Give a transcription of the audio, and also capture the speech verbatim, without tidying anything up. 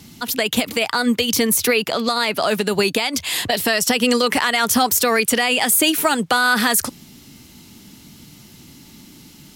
after they kept their unbeaten streak alive over the weekend. But first, taking a look at our top story today, a seafront bar has